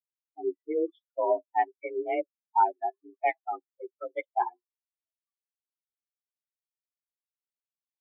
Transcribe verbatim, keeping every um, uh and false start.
confused or anti-led by the impact of the projectile.